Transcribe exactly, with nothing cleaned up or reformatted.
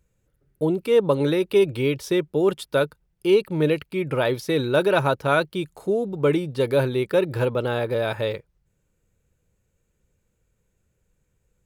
उनके बंगले के गेट से पोर्च तक, एक मिनट की ड्राइव से लग रहा था, कि खूब बड़ी जगह लेकर घर बनाया गया है.